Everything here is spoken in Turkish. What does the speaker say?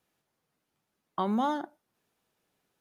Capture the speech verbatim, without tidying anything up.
Ama